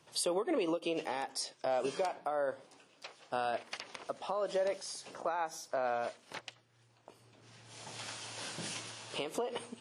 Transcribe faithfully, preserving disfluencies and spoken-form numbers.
So we're going to be looking at, uh, we've got our uh, apologetics class uh, pamphlet.